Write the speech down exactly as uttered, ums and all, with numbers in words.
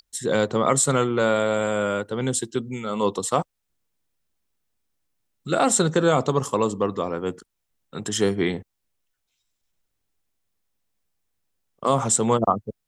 آه، تمام. ارسنال آه، ثمانية وستين نقطة صح؟ لا ارسنال كده يعتبر خلاص برضو على فكرة. انت شايف ايه؟ اه حسموها.